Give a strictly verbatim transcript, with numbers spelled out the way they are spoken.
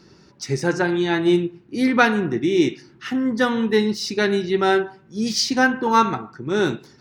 제사장이 아닌 일반인들이 한정된 시간이지만 이 시간 동안만큼은